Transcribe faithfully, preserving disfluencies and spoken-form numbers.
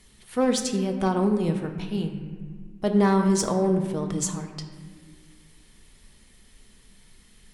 First he had thought only of her pain, but now his own filled his heart.